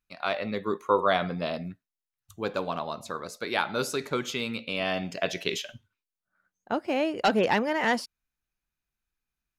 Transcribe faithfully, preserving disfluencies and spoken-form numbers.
uh, in the group program and then with the one-on-one service. But yeah, mostly coaching and education. Okay. Okay. I'm going to ask